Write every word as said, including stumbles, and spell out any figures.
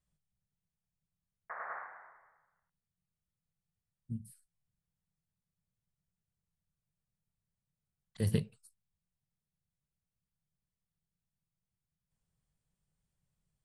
Thế thì